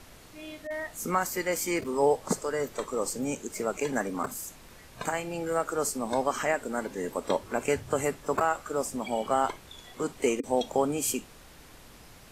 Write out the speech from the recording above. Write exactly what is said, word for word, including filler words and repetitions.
スマッシュレシーブをストレートクロスに打ち分けになります。タイミングがクロスの方が速くなるということ。ラケットヘッドがクロスの方が打っている方向にしっ